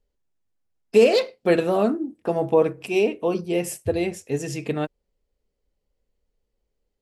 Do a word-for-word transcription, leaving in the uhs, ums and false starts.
¿Qué? Perdón, ¿como por qué hoy ya es tres? Es decir, que no.